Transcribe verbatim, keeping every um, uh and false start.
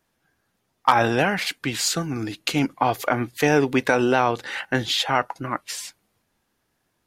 A large piece suddenly came off and fell with a loud and sharp noise.